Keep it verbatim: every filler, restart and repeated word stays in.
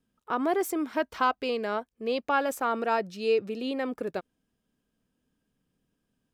अमरसिंहथापेन नेपालसाम्राज्ये विलीनं कृतम्।